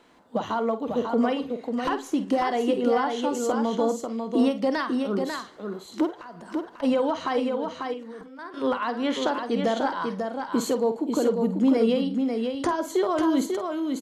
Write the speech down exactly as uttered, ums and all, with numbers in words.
waxaa lagu xukumay xabsi gaaraya ilaa shan sanadood iyo ganaax culus burcada ayaa waxay waxay lacag sharci darro isagoo ku kala gudbinayay taasi oo